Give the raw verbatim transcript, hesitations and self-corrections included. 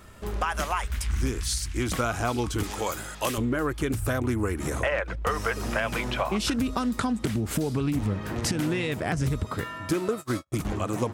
by the light. This is the Hamilton Corner on American Family Radio and Urban Family Talk. It should be uncomfortable for a believer to live as a hypocrite. Delivering people out of the